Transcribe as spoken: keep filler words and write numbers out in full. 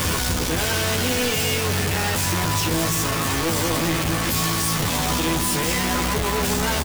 Смотрит сверху на